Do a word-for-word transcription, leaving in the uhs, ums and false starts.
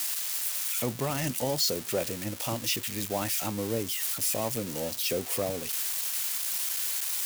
O'Brien also bred him in a partnership with his wife Anne Marie and father-in-law Joe Crowley.